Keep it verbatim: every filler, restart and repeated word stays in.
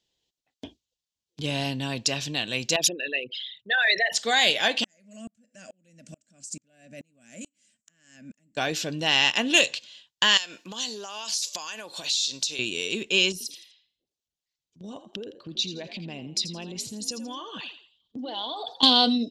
Yeah, no, definitely, definitely. No, that's great. Okay, well, I'll put that all in the podcasty blurb anyway, um, and go from there. And look, um, my last final question to you is, what book would you recommend to my listeners and why? Well, um,